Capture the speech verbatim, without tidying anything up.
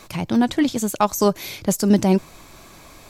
Und natürlich ist es auch so, dass du mit deinen